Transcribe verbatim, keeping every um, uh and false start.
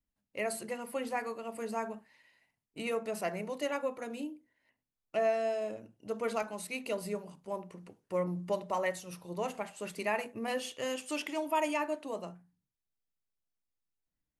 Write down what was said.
Era só garrafões de água, garrafões de água. E eu pensar, nem vou ter água para mim. Ah, depois lá consegui que eles iam repondo, por, por- pondo paletes nos corredores para as pessoas tirarem, mas ah, as pessoas queriam levar a água toda.